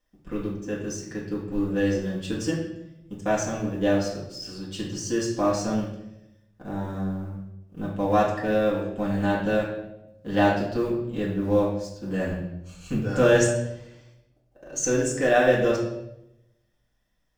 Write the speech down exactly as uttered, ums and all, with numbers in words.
продукцията си като плодове и зеленчуци. И това съм го видял с, с очите си. Спал съм а, на палатка в планината лятото и е било студено. Да. Тоест, Саудитска Аравия е доста